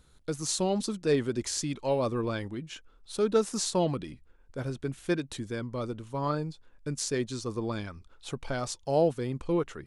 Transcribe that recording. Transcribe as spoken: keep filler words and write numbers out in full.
As the Psalms of David exceed all other language, so does the psalmody that has been fitted to them by the divines and sages of the land surpass all vain poetry.